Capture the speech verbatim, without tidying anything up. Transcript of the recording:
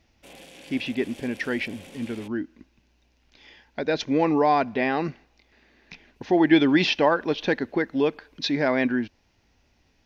Keeps you getting penetration into the root. All right, that's one rod down. Before we do the restart, let's take a quick look and see how Andrew's